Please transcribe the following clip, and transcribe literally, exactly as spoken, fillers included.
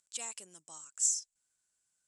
Jack in the Box.